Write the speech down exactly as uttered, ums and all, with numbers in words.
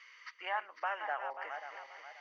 Guztian baldago kezka.